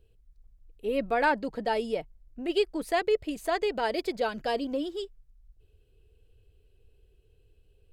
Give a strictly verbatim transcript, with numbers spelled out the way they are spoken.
एह् बड़ा दुखदाई ऐ। मिगी कुसै बी फीसा दे बारे च जानकारी नेईं ही।